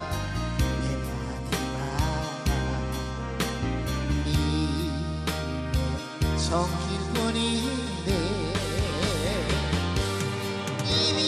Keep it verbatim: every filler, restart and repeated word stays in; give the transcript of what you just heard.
정길뿐인데